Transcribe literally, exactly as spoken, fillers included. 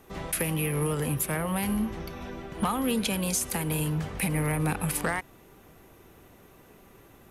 friendly rural environment, Mount Rinjani stunning panorama of rock